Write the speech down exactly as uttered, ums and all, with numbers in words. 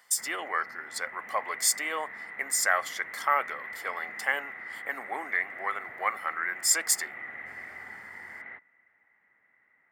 steelworkers at Republic Steel in South Chicago, killing ten and wounding more than one hundred sixty.